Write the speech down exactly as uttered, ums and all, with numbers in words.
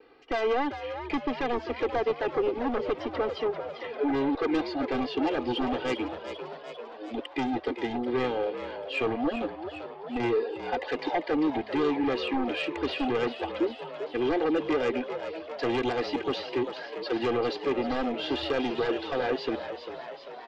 D'ailleurs, que peut faire un secrétaire d'État comme vous dans cette situation? Le commerce international a besoin de règles. Notre pays est un pays ouvert euh, sur le monde, mais après trente années de dérégulation, de suppression des règles partout, il y a besoin de remettre des règles. Ça veut dire de la réciprocité, ça veut dire le respect des normes sociales et du droit du travail.